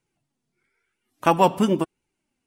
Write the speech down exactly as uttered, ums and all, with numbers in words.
คำว่าพึ่ง